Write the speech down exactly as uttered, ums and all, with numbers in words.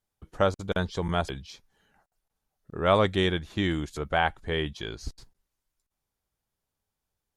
the presidential message relegated Hughes to the back pages.